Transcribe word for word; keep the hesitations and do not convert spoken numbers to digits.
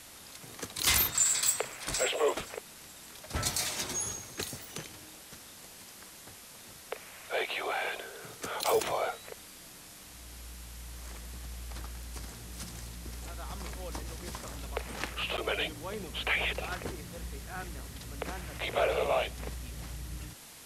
Let's move. A Q ahead. Hold fire. It's too many. Stay hidden. Keep out of the line.